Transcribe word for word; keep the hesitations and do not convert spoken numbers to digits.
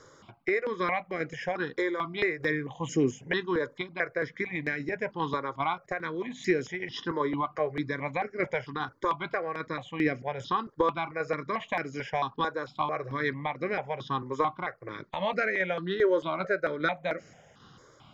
این وزارت با انتشار اعلامیه در این خصوص میگوید که در تشکیل این هیئت پانزده نفره تنوع سیاسی، اجتماعی و قومی در نظر گرفته شده تا بتواند از سوی افغانستان با در نظر داشت ارزش‌ها و دستاوردهای مردم افغانستان مذاکره کند. اما در اعلامیه وزارت دولت در